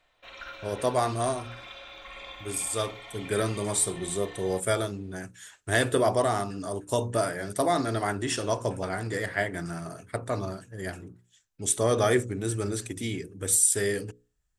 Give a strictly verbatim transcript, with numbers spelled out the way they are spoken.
هو طبعا اه. بالظبط الجراند ماستر بالظبط هو فعلا. ما هي بتبقى عباره عن القاب بقى، يعني طبعا انا ما عنديش لقب ولا عندي اي حاجه، انا حتى انا يعني مستوى ضعيف بالنسبه لناس كتير، بس